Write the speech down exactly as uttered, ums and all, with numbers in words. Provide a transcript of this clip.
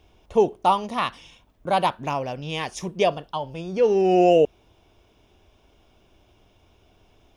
ถูกต้องค่ะระดับเราแล้วเนี่ยชุดเดียวมันเอาไม่อยู่